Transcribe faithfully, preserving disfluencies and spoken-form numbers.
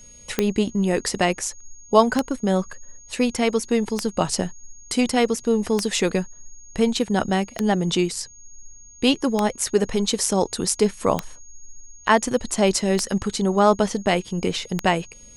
three beaten yolks of eggs, one cup of milk, three tablespoonfuls of butter, two tablespoonfuls of sugar, pinch of nutmeg and lemon juice. Beat the whites with a pinch of salt to a stiff froth. Add to the potatoes and put in a well-buttered baking dish and bake.